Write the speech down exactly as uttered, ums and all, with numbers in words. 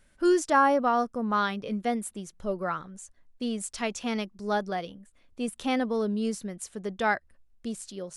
Whose diabolical mind invents these pogroms, these titanic bloodlettings, these cannibal amusements for the dark, bestial